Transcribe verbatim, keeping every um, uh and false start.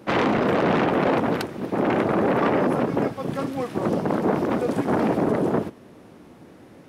Под кормой просто.